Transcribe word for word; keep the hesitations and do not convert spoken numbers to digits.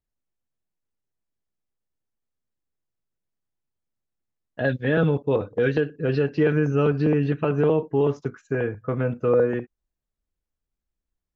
É mesmo, pô. Eu já, eu já tinha visão de, de fazer o oposto que você comentou aí.